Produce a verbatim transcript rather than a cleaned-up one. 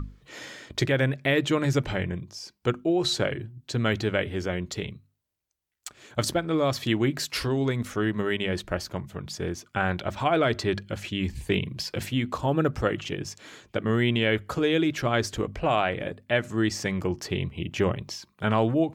to get an edge on his opponents, but also to motivate his own team. I've spent the last few weeks trawling through Mourinho's press conferences, and I've highlighted a few themes, a few common approaches that Mourinho clearly tries to apply at every single team he joins. And I'll walk